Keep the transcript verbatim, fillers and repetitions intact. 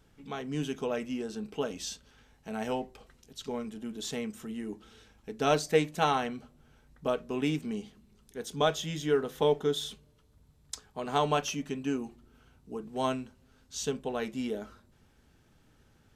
my musical ideas in place, and I hope it's going to do the same for you. It does take time, but believe me, it's much easier to focus on how much you can do with one simple idea